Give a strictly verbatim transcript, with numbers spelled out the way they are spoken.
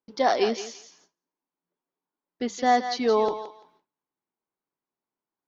Data is pistachio.